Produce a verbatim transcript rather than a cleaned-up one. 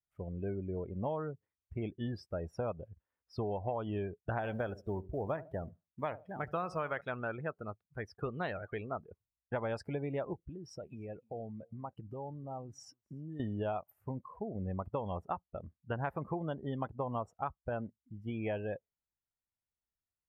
från Luleå i norr till Ystad i söder, så har ju det här en väldigt stor påverkan. Verkligen. McDonald's har ju verkligen möjligheten att faktiskt kunna göra skillnad. Jag skulle vilja upplysa er om McDonald's nya funktion i McDonald's-appen. Den här funktionen i McDonald's-appen ger